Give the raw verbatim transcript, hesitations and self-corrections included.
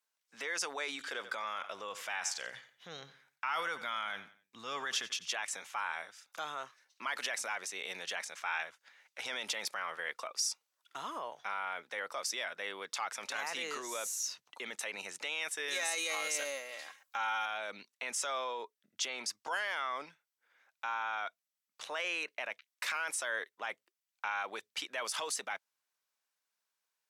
there's a way you could have gone a little faster. Hmm. I would have gone Little Richard to Jackson five. Uh-huh. Michael Jackson, obviously, in the Jackson five. Him and James Brown were very close. Oh. Uh, they were close, yeah. They would talk. Sometimes that he is... grew up imitating his dances. Yeah, yeah, yeah, yeah, yeah. Um, and so James Brown uh, played at a concert like uh, with P- that was hosted by